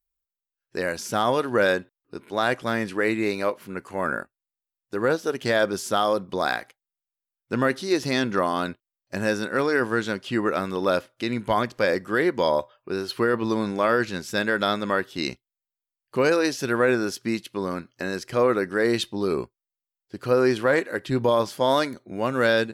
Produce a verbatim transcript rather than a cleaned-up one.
They are solid red with black lines radiating out from the corner. The rest of the cab is solid black. The marquee is hand-drawn and has an earlier version of Q*bert on the left getting bonked by a gray ball with a square balloon large and centered on the marquee. Coily is to the right of the speech balloon and is colored a grayish blue. To Coily's right are two balls falling, one red